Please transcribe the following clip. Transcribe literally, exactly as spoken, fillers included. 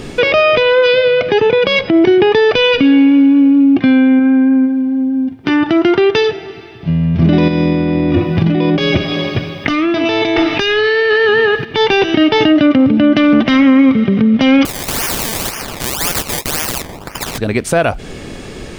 It's going to get fatter.